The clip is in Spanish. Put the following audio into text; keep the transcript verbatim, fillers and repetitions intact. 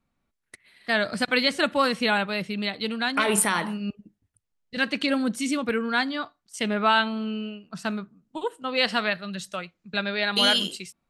Claro, o sea, pero ya se lo puedo decir ahora, puedo decir, mira, yo en un año, Avisar. mm, yo no te quiero muchísimo, pero en un año se me van, o sea, me- uf, no voy a saber dónde estoy. En plan, me voy a enamorar Y muchísimo.